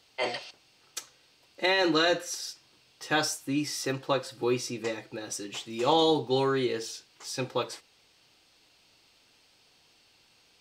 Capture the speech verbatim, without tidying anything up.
And let's test the Simplex Voice Evac message. The all-glorious Simplex.